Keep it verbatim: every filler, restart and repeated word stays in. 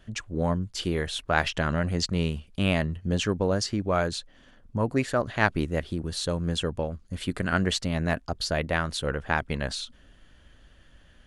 Warm tears splashed down on his knee, and, miserable as he was, Mowgli felt happy that he was so miserable, if you can understand that upside-down sort of happiness.